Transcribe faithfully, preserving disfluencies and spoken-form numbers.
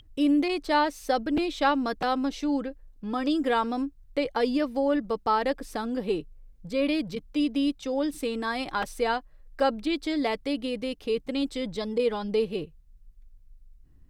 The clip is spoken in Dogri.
इं'दे चा सभनें शा मता मश्हूर मणिग्रामम् ते अय्यवोल बपारक संघ हे, जेह्ड़े जित्ती दी चोल सेनाएं आसेआ कब्जे च लैते गेदे खेतरें च जंदे रौंह्‌दे हे।